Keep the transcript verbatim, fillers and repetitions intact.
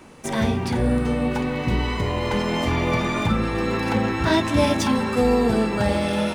I'd let you go away.